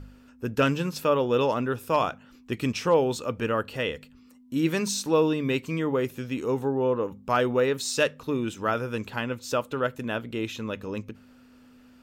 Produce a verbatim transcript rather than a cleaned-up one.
The dungeons felt a little underthought, the controls a bit archaic. Even slowly making your way through the overworld of, by way of set clues rather than kind of self-directed navigation like a Link Between